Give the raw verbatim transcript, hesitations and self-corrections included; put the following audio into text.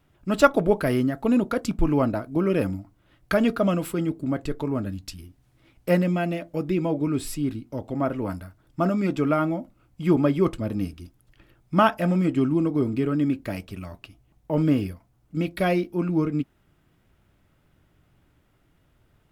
Nochako buok ahinya koneno ka tipo Luanda golo remo. Kanyo kama nofwenyo kuma teko Luanda nitie. Ene mane odhi ma ogolo siri oko mar Luanda. Mano miyo jolang'o yo mayot mar negi. Ma emomiyo joluo nogoyo ngero ni Mikai Kiloki. Omiyo Mikai oluor ni